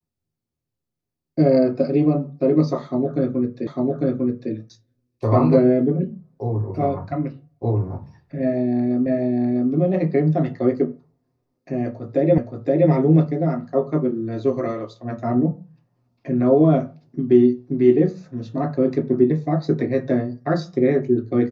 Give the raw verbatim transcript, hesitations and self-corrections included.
آه تقريبا تقريبا صح، ممكن يكون التالت، ممكن يكون التالت. طب طب عندك. آه، بما قول قول اه معاك. كمل. قول معاك. آه ما- بما انك اتكلمت عن الكواكب، آه كنت قايل كنت قايل معلومة كده عن كوكب الزهرة لو سمعت عنه. ان هو بي بيلف مش مع الكواكب، بيلف عكس اتجاهات عكس اتجاهات الكواكب.